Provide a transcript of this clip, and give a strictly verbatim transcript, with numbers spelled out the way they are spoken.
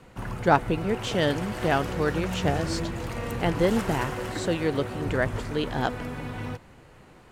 dropping your chin down toward your chest and then back so you're looking directly up.